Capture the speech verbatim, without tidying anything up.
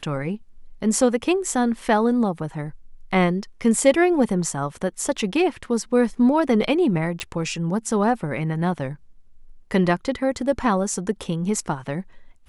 story, and so the king's son fell in love with her, and, considering with himself that such a gift was worth more than any marriage portion whatsoever in another, conducted her to the palace of the king his father,